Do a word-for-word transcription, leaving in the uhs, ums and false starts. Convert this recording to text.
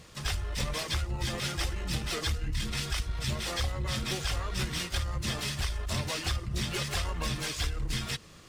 Para la cosa mexicana, a bailar cumbia hasta amanecer.